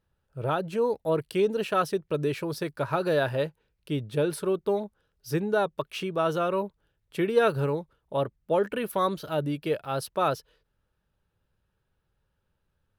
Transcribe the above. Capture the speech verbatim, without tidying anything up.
राज्यों और केंद्र शासित प्रदेशों से कहा गया है कि जल स्रोतों, ज़िंदा पक्षी बाजारों, चिड़ियाघरों और पोल्ट्री फ़ार्म्स आदि के आसपास